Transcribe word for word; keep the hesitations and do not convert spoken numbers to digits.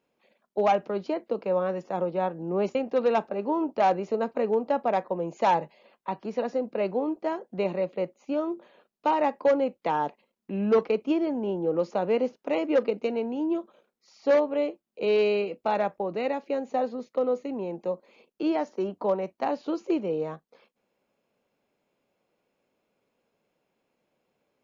o al proyecto que van a desarrollar. No es dentro de las preguntas, dice unas preguntas para comenzar. Aquí se hacen preguntas de reflexión para conectar lo que tiene el niño, los saberes previos que tiene el niño sobre, eh, para poder afianzar sus conocimientos y así conectar sus ideas